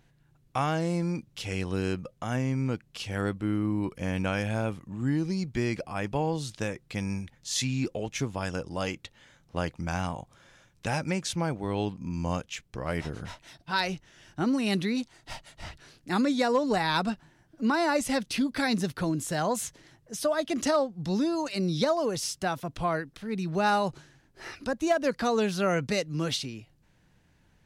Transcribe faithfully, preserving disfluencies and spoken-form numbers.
I'm Caleb. I'm a caribou, and I have really big eyeballs that can see ultraviolet light, like Mal. That makes my world much brighter. Hi, I'm Landry. I'm a yellow lab. My eyes have two kinds of cone cells, so I can tell blue and yellowish stuff apart pretty well, but the other colors are a bit mushy.